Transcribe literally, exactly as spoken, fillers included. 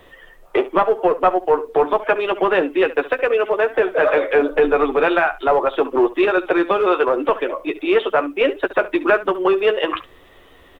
eh, vamos por vamos por, por dos caminos potentes, y el tercer camino potente es el, el, el, el de recuperar la, la vocación productiva del territorio desde los endógenos, y, y eso también se está articulando muy bien en,